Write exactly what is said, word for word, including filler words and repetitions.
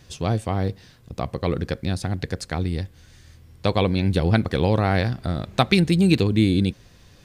wifi atau apa kalau dekatnya sangat dekat sekali ya. Atau kalau yang jauhan pakai LoRa ya. Uh, tapi intinya gitu di ini.